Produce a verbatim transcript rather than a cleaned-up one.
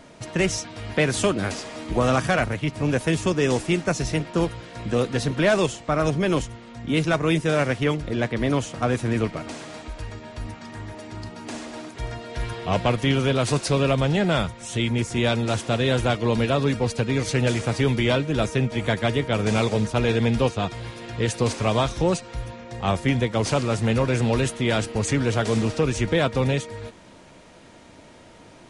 Tres personas. Guadalajara registra un descenso de doscientos sesenta desempleados, parados menos, y es la provincia de la región en la que menos ha descendido el paro. A partir de las ocho de la mañana se inician las tareas de aglomerado y posterior señalización vial de la céntrica calle Cardenal González de Mendoza. Estos trabajos, a fin de causar las menores molestias posibles a conductores y peatones,